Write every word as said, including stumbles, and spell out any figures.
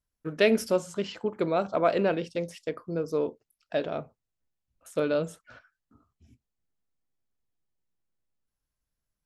Du denkst, du hast es richtig gut gemacht, aber innerlich denkt sich der Kunde so, Alter, was soll das?